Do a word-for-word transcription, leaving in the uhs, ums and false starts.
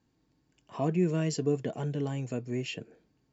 how do you rise above the underlying vibration